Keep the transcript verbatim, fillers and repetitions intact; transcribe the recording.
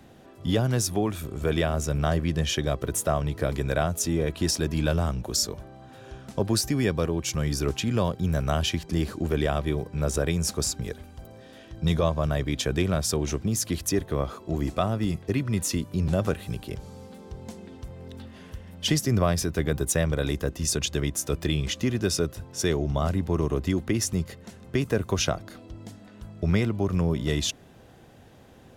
Janez Wolf velja za najvidnejšega predstavnika generacije, ki je sledila Langusu. Opustil je baročno izročilo in na naših tleh uveljavil nazarensko smer. Njegova največja dela so v župnijskih cerkvah v Vipavi, Ribnici in na Vrhniki. šestindvajsetega decembra leta tisoč devetsto triinštirideset se je v Mariboru rodil pesnik Peter Košak. V Melbournu je iz